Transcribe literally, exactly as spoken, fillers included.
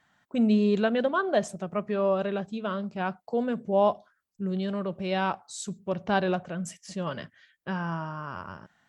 Quindi la mia domanda è stata proprio relativa anche a come può l'Unione Europea supportare la transizione. Uh,